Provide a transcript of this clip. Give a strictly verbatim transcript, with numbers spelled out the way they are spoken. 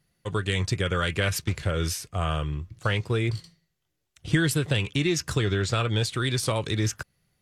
We're getting together, I guess, because, um, frankly, here's the thing. It is clear. There's not a mystery to solve. It is